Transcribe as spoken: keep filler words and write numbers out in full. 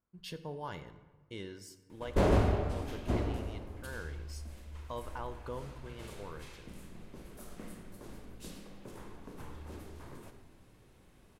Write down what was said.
Chipewyan is, like the of the Canadian prairies, of Algonquian origin.